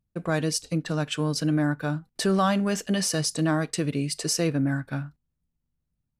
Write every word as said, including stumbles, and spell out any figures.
the brightest intellectuals in America to align with and assist in our activities to save America.